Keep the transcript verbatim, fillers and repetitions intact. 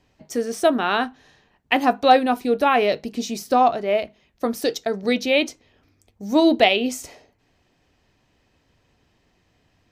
to the summer and have blown off your diet because you started it from such a rigid, rule-based